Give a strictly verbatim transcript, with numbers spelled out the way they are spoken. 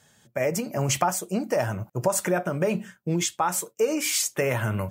Padding é um espaço interno. Eu posso criar também um espaço externo.